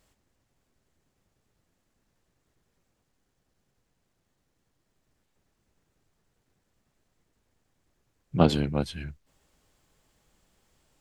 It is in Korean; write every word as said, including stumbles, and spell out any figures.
맞아요, 맞아요.